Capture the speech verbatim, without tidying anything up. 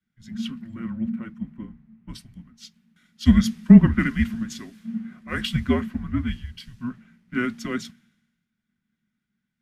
using certain lateral type of uh, muscle movements. So this program that I made for myself, I actually got from another YouTuber that I